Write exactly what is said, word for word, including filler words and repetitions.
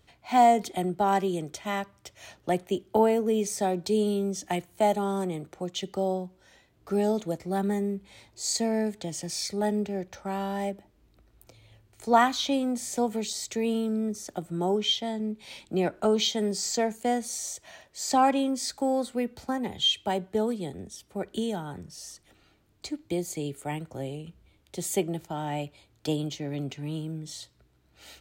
head and body intact, like the oily sardines I fed on in Portugal, grilled with lemon, served as a slender tribe. Flashing silver streams of motion near ocean's surface, sardine schools replenish by billions for eons. Too busy, frankly, to signify danger in dreams.